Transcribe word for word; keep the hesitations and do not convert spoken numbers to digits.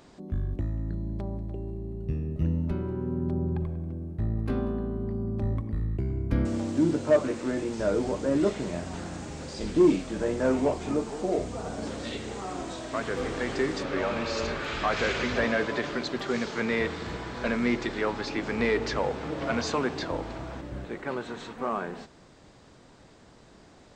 Do the public really know what they're looking at? Indeed, do they know what to look for? I don't think they do, to be honest. I don't think they know the difference between a veneered, an immediately obviously veneered top and a solid top. Did it come as a surprise?